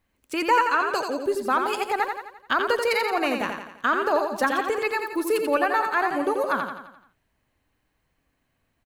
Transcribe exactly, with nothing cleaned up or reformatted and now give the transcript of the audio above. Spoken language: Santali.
ᱪᱮᱫᱟᱜ ᱟᱢ ᱫᱚ ᱚᱯᱷᱤᱥ ᱵᱟᱢ ᱦᱮᱡ ᱟᱠᱟᱱᱟ? ᱟᱢ ᱫᱚ ᱪᱮᱫ ᱮᱢ ᱢᱚᱱᱮᱭᱮᱫᱟ ᱟᱢ ᱫᱚ ᱡᱟᱦᱟᱸ ᱛᱤᱱ ᱨᱮᱜᱮᱢ ᱠᱩᱥᱤ ᱵᱚᱞᱚᱱᱟᱢ ᱟᱨᱮᱢ ᱩᱰᱩᱠᱚᱜᱼᱟ?